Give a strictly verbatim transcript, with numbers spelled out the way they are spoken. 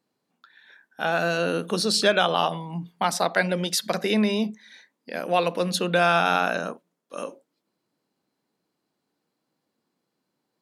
Uh, khususnya dalam masa pandemik seperti ini, ya, walaupun sudah uh,